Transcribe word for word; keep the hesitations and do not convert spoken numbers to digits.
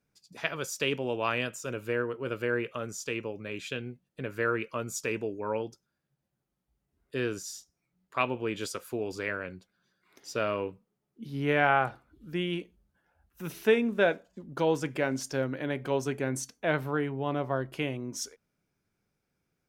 have a stable alliance and a very with a very unstable nation in a very unstable world is probably just a fool's errand. So yeah, the the thing that goes against him, and it goes against every one of our kings,